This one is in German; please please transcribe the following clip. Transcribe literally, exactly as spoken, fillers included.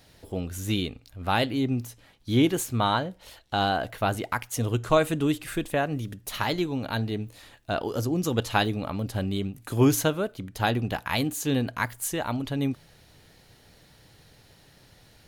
sehen, weil eben jedes Mal äh, quasi Aktienrückkäufe durchgeführt werden, die Beteiligung an dem, äh, also unsere Beteiligung am Unternehmen größer wird, die Beteiligung der einzelnen Aktie am Unternehmen